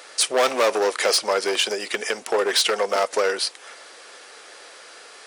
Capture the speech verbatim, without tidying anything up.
It's one level of customization that you can import external map layers.